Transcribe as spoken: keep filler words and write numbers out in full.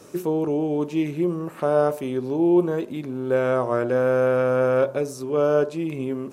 فروجهم حافظون إلا على أزواجهم